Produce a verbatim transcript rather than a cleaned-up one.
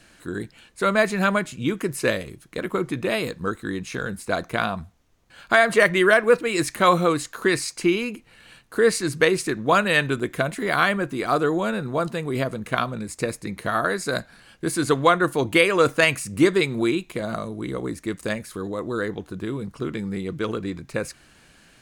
Mercury. So imagine how much you could save. Get a quote today at mercury insurance dot com. Hi, I'm Jack D. Red. With me is co-host Chris Teague. Chris is based at one end of the country. I'm at the other one, and one thing we have in common is testing cars. Uh, this is a wonderful Gala Thanksgiving week. Uh, we always give thanks for what we're able to do, including the ability to test.